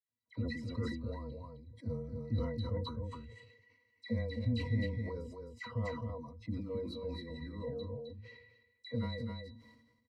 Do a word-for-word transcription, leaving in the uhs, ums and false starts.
nineteen thirty-one, uh, United Covered, and he came with, with trauma, even though he was only a year old. And I, and I